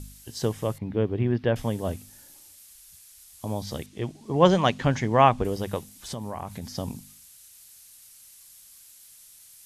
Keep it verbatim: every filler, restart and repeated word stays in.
it's so fucking good. But he was definitely like almost like it, it wasn't like country rock, but it was like a some rock and some